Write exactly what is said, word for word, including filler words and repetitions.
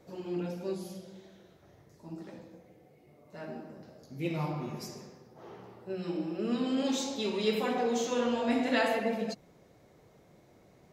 cu un răspuns concret. Dar nu pot. Vina cui este? Nu, nu, nu știu. E foarte ușor în momentele astea dificile.